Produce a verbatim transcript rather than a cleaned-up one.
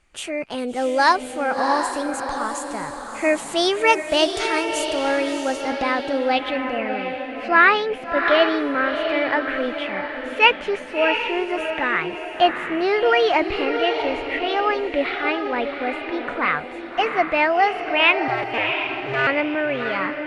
and a love for all things pasta. Her favorite bedtime story was about the legendary flying spaghetti monster, a creature said to soar through the skies. Its noodly appendages trailing behind like wispy clouds. Isabella's grandmother, Anna Maria,